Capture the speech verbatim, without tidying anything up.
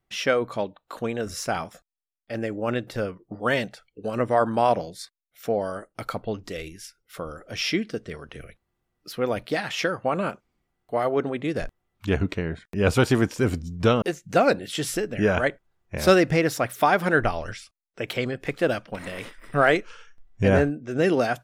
show called Queen of the South, and they wanted to rent one of our models for a couple of days for a shoot that they were doing. So we're like, yeah, sure, why not? Why wouldn't we do that? Yeah, who cares? Yeah, especially if it's if it's done. It's done. It's just sitting there, yeah. right? Yeah. So they paid us like five hundred dollars. They came and picked it up one day, right? Yeah. And then, then they left.